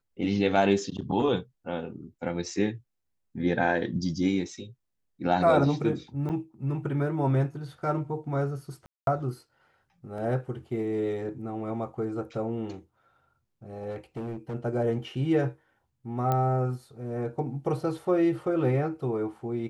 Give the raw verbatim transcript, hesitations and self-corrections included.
Eles levaram isso de boa pra, pra você virar D J assim e largar Cara, os num, pri- estudos? num, num primeiro momento eles ficaram um pouco mais assustados, né? Porque não é uma coisa tão, é, que tem tanta garantia, mas é, como o processo foi, foi lento, eu fui